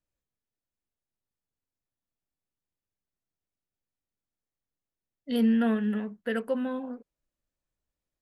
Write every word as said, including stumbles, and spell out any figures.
Eh, no, no, pero como,